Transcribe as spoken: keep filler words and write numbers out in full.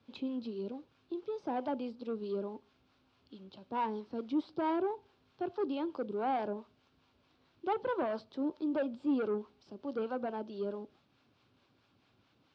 Cingiro, in pinseda di sdroviro, in ciapà in fe giustero, per pudì anco druero. Dal prevostu in dei ziru, sapudeva benadiru.